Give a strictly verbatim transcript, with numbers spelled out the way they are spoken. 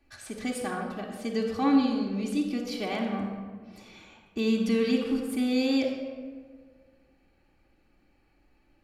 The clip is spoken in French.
C'est très simple, c'est de prendre une musique que tu aimes et de l'écouter